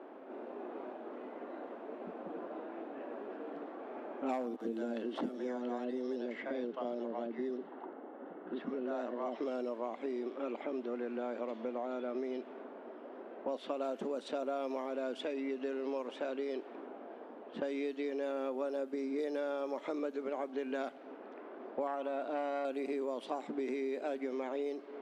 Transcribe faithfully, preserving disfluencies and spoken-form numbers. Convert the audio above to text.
أعوذ بالله السميع العليم من الشيطان الرجيم. بسم الله الرحمن الرحيم. الحمد لله رب العالمين، والصلاة والسلام على سيد المرسلين سيدنا ونبينا محمد بن عبد الله وعلى آله وصحبه أجمعين.